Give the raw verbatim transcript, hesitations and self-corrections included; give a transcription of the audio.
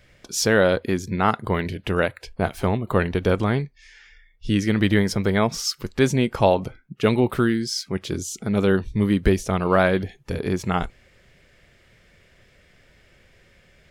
Sarah is not going to direct that film, according to Deadline. He's going to be doing something else with Disney called Jungle Cruise, which is another movie based on a ride that is not